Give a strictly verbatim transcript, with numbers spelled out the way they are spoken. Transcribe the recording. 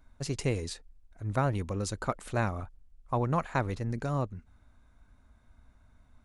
As it is, and valuable as a cut flower, I will not have it in the garden.